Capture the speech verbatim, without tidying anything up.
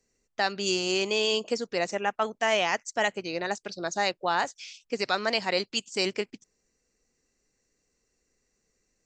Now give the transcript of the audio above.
También en que supiera hacer la pauta de ads para que lleguen a las personas adecuadas, que sepan manejar el pixel, que el pixel